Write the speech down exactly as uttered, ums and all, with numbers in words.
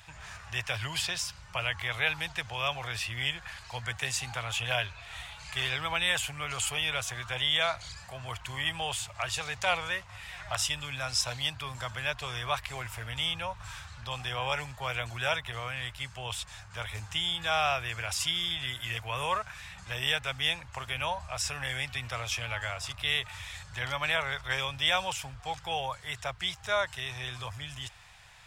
de estas luces para que realmente podamos recibir competencia internacional, que de alguna manera es uno de los sueños de la Secretaría, como estuvimos ayer de tarde haciendo un lanzamiento de un campeonato de básquetbol femenino, donde va a haber un cuadrangular que va a venir equipos de Argentina, de Brasil y de Ecuador. La idea también, ¿por qué no?, hacer un evento internacional acá. Así que de alguna manera redondeamos un poco esta pista que es del dos mil diez.